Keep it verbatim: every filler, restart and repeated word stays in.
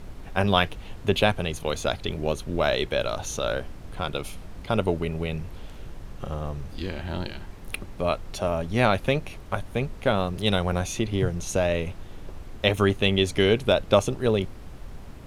And like the Japanese voice acting was way better, so kind of kind of a win-win. Um, yeah, hell yeah. But uh, yeah, I think I think um, you know, when I sit here and say everything is good, that doesn't really